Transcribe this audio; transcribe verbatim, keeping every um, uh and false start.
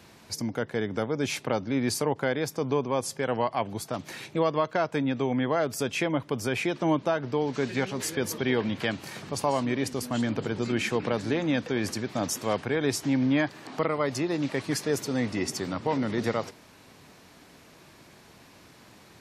МКК Эрик Давыдович продлили срок ареста до двадцать первого августа. Его адвокаты недоумевают, зачем их подзащитному так долго держат спецприемники. По словам юриста, с момента предыдущего продления, то есть девятнадцатого апреля, с ним не проводили никаких следственных действий. Напомню, лидер от